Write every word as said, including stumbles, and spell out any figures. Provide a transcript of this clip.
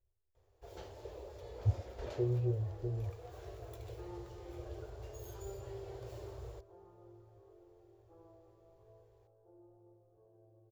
Entendi, entendi.